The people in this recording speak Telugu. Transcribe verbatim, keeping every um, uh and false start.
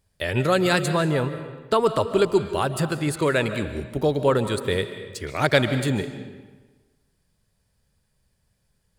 ఎన్రాన్ యాజమాన్యం తమ తప్పులకు బాధ్యత తీసుకోవడానికి ఒప్పుకోకపోవడం చూస్తే చిరాకనిపించింది.